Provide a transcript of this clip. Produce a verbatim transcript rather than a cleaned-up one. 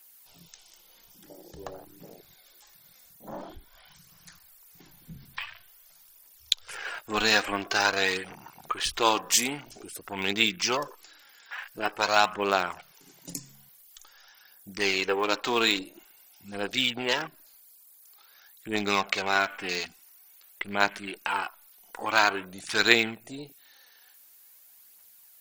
Vorrei affrontare quest'oggi, questo pomeriggio, la parabola dei lavoratori nella vigna, che vengono chiamate, chiamati a orari differenti,